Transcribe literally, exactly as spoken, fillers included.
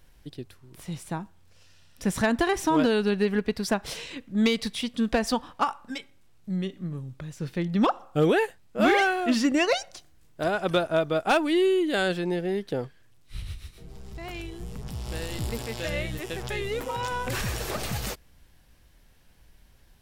et tout. C'est ça. Ça serait intéressant ouais. de, de développer tout ça. Mais tout de suite, nous passons... Ah, mais, mais, mais on passe au fail du mois. Ah ouais Oui, ah. Générique ah, ah, bah, ah bah... Ah oui, il y a un générique. Fail. Fail. Fail. Fail. Fail. Fail du mois.